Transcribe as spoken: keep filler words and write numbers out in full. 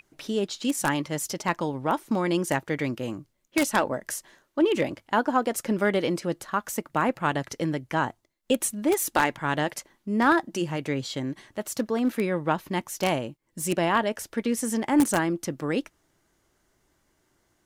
P H D scientists to tackle rough mornings after drinking. Here's how it works. When you drink, alcohol gets converted into a toxic byproduct in the gut. It's this byproduct, not dehydration, that's to blame for your rough next day. ZBiotics produces an enzyme to break